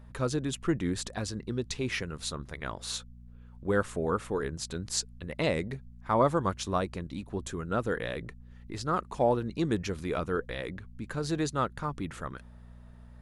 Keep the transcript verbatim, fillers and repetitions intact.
because it is produced as an imitation of something else. Wherefore, for instance, an egg, however much like and equal to another egg, is not called an image of the other egg because it is not copied from it.